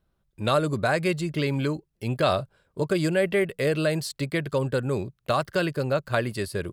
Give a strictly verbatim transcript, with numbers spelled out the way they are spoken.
నాలుగు బ్యాగేజీ క్లెయిమ్లు ఇంకా ఒక యునైటెడ్ ఎయిర్లైన్స్ టికెట్ కౌంటర్ను తాత్కాలికంగా ఖాళీ చేశారు.